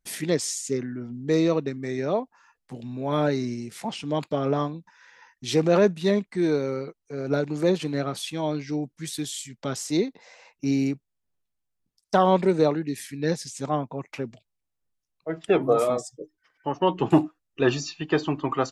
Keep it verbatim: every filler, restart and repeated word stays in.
Funès, c'est le meilleur des meilleurs pour moi. Et franchement parlant, j'aimerais bien que euh, euh, la nouvelle génération un jour puisse se surpasser et tendre vers lui de Funès, ce sera encore très bon. Ok, Pour moi, enfin, bah, c'est- franchement, ton, la justification de ton classement